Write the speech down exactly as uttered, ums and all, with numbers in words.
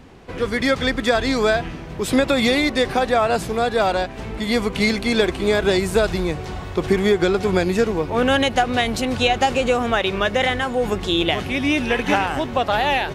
जो video clip जारी हुआ है उसमें तो यही देखा जा रहा है, सुना जा रहा है कि ये वकील की लड़कियां रईसज़ादी हैं, तो फिर भी ये गलत मैनेजर हुआ। उन्होंने तब मेंशन किया था कि जो हमारी मदर है ना वो वकील है। वकील ये लड़के हाँ। ने खुद बताया है।